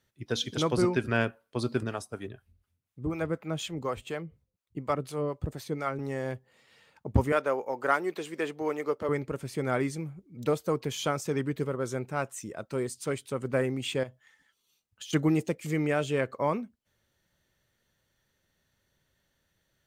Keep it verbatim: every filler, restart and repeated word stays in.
i też, i też no pozytywne, był, pozytywne nastawienie. Był nawet naszym gościem i bardzo profesjonalnie opowiadał o graniu, też widać było u niego pełen profesjonalizm. Dostał też szansę debiutu w reprezentacji, a to jest coś, co wydaje mi się, szczególnie w takim wymiarze jak on,